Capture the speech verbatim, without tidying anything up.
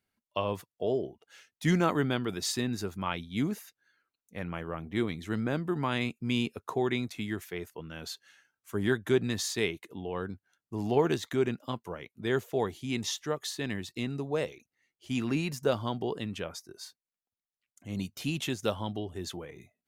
of old. Do not remember the sins of my youth and my wrongdoings. Remember my me according to your faithfulness, for your goodness' sake, Lord. The Lord is good and upright. Therefore, he instructs sinners in the way. He leads the humble in justice, and he teaches the humble his way.